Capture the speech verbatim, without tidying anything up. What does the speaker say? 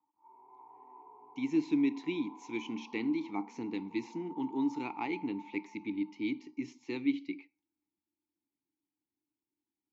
Diese Symmetrie zwischen ständig wachsendem Wissen und unserer eigenen Flexibilität ist sehr wichtig.